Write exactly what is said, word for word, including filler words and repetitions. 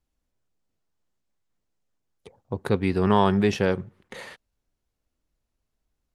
Ho capito, no, invece